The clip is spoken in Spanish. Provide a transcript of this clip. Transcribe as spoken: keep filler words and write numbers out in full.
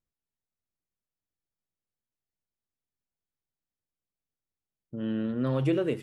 Mm, no, yo lo